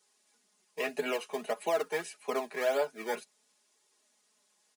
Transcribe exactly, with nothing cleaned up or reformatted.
Entre los contrafuertes fueron creadas diversas